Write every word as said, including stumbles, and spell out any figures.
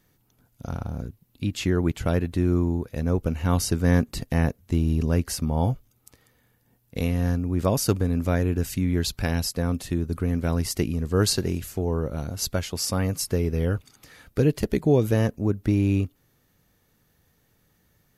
Uh, each year we try to do an open house event at the Lakes Mall. And we've also been invited a few years past down to the Grand Valley State University for a special science day there. But a typical event would be